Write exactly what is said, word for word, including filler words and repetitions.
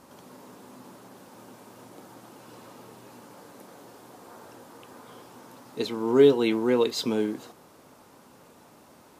is really, really smooth.